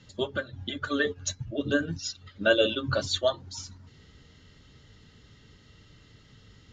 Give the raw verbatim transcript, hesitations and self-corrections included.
Open eucalypt woodlands, melaleuca swamps.